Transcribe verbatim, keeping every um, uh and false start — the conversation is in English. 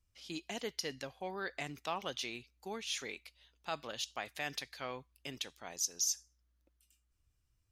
He edited the horror anthology "Gore Shriek", published by Fantaco Enterprises.